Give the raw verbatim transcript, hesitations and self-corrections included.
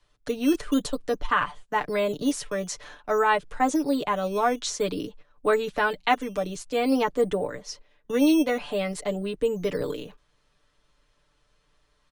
The youth who took the path that ran eastwards arrived presently at a large city, where he found everybody standing at the doors, wringing their hands and weeping bitterly.